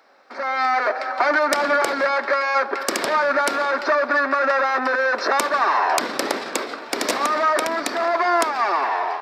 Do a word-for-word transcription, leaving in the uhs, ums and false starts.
Chaudhary mother Chhaava